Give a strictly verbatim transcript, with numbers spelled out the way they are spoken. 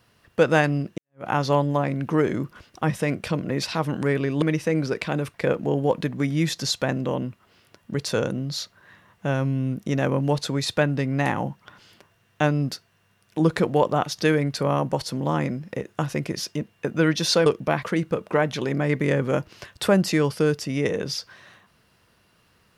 But then, you know, as online grew, I think companies haven't really, many things that kind of, well, what did we used to spend on returns, um, you know, and what are we spending now? And look at what that's doing to our bottom line. It, I think it's, it, there are just so look back, creep up gradually, maybe over twenty or thirty years.